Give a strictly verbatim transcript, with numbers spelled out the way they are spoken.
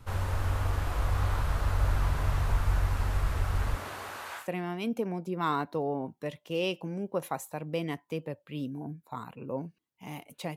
Estremamente motivato, perché comunque fa star bene a te per primo farlo, eh, cioè